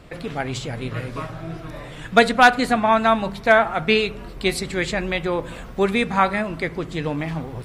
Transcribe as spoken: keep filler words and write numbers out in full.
की बारिश जारी रहेगी। वज्रपात की संभावना मुख्यतः अभी के सिचुएशन में जो पूर्वी भाग हैं उनके कुछ जिलों में हो